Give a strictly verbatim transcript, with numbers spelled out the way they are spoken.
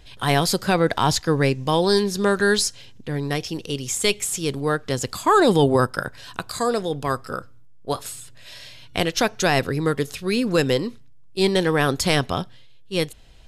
I also covered Oscar Ray Boland's murders. During nineteen eighty-six, he had worked as a carnival worker, a carnival barker, woof, and a truck driver. He murdered three women in and around Tampa. He had